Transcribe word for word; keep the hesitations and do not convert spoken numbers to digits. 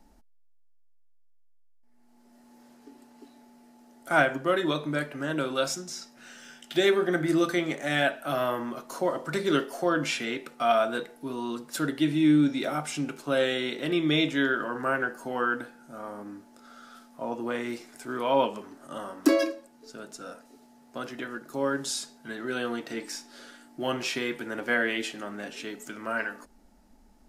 Hi everybody, welcome back to Mando Lessons. Today we're going to be looking at um, a, chord, a particular chord shape uh, that will sort of give you the option to play any major or minor chord um, all the way through all of them. Um, so it's a bunch of different chords, and it really only takes one shape and then a variation on that shape for the minor chord.